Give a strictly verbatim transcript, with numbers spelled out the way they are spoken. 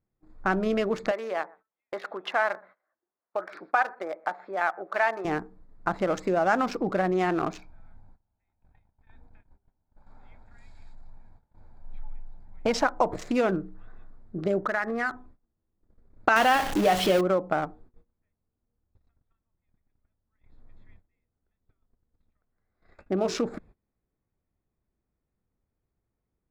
A mí me gustaría escuchar por su parte hacia Ucrania, hacia los ciudadanos ucranianos, esa opción de Ucrania para y hacia Europa. Hemos sufrido